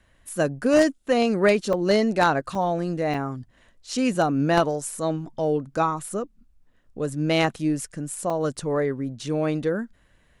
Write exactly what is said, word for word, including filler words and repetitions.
It's a good thing Rachel Lynn got a calling down. She's a meddlesome old gossip, was Matthew's consolatory rejoinder.